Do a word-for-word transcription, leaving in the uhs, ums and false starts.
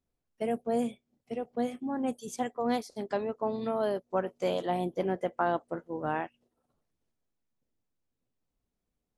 Pero puedes, pero puedes monetizar con eso. En cambio, con un nuevo deporte, la gente no te paga por jugar.